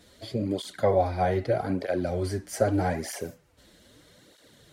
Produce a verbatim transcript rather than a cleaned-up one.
Moskauer Heide an der Lausitzer Neiße.